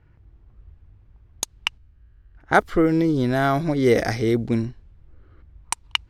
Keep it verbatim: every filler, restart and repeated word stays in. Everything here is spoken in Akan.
April no nyinaa ho yɛ ahabun.